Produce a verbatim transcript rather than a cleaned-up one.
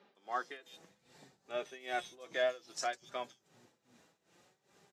the market. Another thing you have to look at is the type of company.